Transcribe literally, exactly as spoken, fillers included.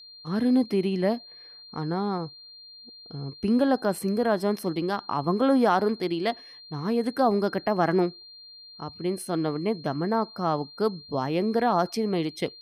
யாருன்னு தெரியல. ஆனா, அ பிங்களக்கா சிங்கராஜான்னு சொல்றீங்க. அவங்களும் யாருன்னு தெரியல. நான் எதுக்கு அவங்க கிட்ட வரணும்? அப்படின்னு சொன்ன உடனே தமன்னா அக்காவுக்கு பயங்கர ஆச்சரியமாயிடுச்சு.